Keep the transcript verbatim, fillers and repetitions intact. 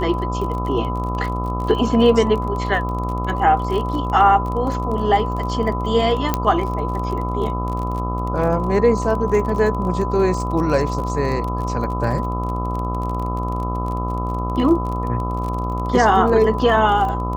Life अच्छी लगती है। तो इसलिए मैंने पूछना था आपसे कि आपको स्कूल लाइफ अच्छी लगती है या कॉलेज लाइफ अच्छी लगती है? आ, मेरे हिसाब से देखा जाए तो मुझे तो स्कूल लाइफ सबसे अच्छा लगता है। क्यों? क्या मतलब क्या